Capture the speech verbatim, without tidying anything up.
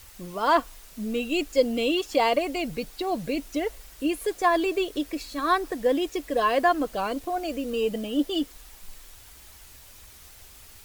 वाह्! मिगी चेन्नई शैह्रे दे बिच्चो बिच्च इस चाल्ली दी इक शांत ग'ली च कराए दा मकान थ्होने दी मेद नेईं ही।